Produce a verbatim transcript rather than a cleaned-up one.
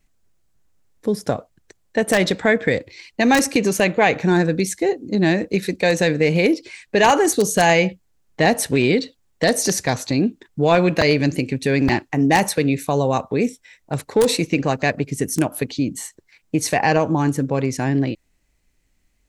Full stop. That's age appropriate. Now, most kids will say, great, can I have a biscuit? You know, if it goes over their head. But others will say, that's weird. That's disgusting. Why would they even think of doing that? And that's when you follow up with, of course you think like that because it's not for kids. It's for adult minds and bodies only.